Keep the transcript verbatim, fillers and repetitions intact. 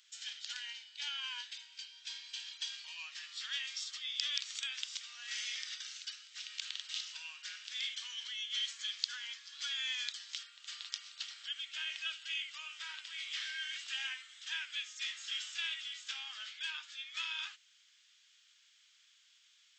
The drink God, all the drinks we used to slave, all the people we used to drink with, we became the people that we used, and ever since you said you saw a mouse in my